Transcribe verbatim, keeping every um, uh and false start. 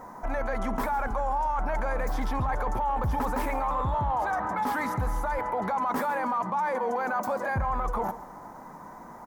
Nigga, you gotta go hard, nigga. They treat you like a pawn, but you was a king all along. Streets disciple, got my gun and my Bible, and I put that on a career.